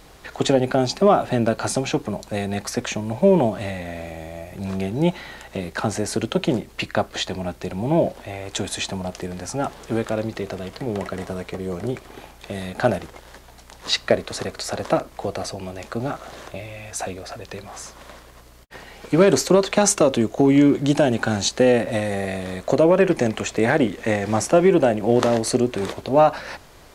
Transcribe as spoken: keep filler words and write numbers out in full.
こちらに関してはフェンダーカスタムショップのネックセクションの方の人間に完成する時にピックアップしてもらっているものをチョイスしてもらっているんですが、上から見ていただいてもお分かりいただけるようにかなりしっかりとセレクトされたクォーターソーのネックが採用されています。いわゆるストラトキャスターというこういうギターに関して、えー、こだわれる点としてやはり、えー、マスタービルダーにオーダーをするということは